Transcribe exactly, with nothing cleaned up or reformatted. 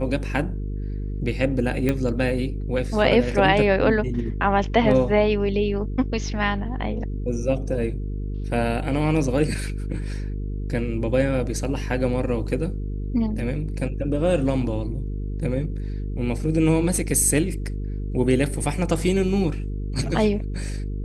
هو جاب حد بيحب، لا يفضل بقى ايه واقف يتفرج عليه. واقف طب له، انت ايوه، يقوله بتحب ايه؟ عملتها اه ازاي وليه وش معنى. ايوه. بالظبط ايوه. فانا وانا صغير كان بابايا بيصلح حاجه مره وكده، مم. تمام، كان كان بيغير لمبه والله، تمام، والمفروض ان هو ماسك السلك وبيلفه، فاحنا طافيين النور. ايوه.